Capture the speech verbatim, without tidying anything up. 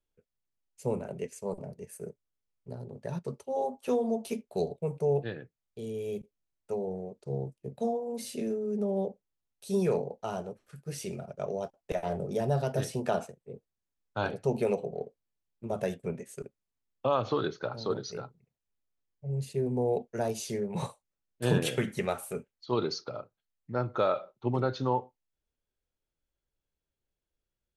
そうなんです、そうなんです。なので、あと東京も結構、本当、ええ。えーっと、東京、今週の金曜、あの、福島が終わって、あの、山形ええ。新幹線で、あの、はい。東京の方、また行くんです。ああ、そうですか、なので、そうですか。今週も来週もええ、東京行きます。そうですか。なんか、友達の